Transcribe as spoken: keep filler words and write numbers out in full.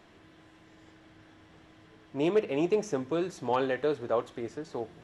Name it anything simple, small letters without spaces. So